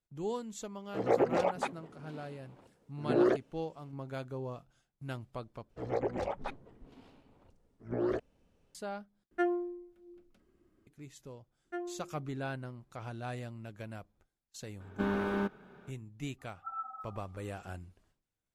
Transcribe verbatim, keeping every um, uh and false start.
doon sa mga nakaranas ng kahalayan, malaki po ang magagawa ng pagpapahuli. Sa Kristo sa kabila ng kahalayang naganap sa iyong buhay. Hindi ka pababayaan